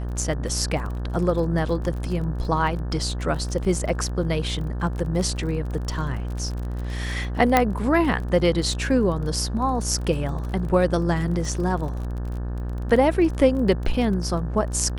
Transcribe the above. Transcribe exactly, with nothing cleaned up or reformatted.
said the scout, a little nettled at the implied distrust of his explanation of the mystery of the tides. "And I grant that it is true on the small scale and where the land is level. But everything depends on what scale